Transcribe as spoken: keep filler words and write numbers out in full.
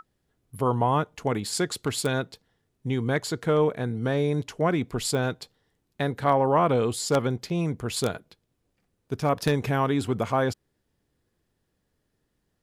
Vermont, twenty-six percent, New Mexico and Maine, twenty percent, and Colorado, seventeen percent. The top ten counties with the highest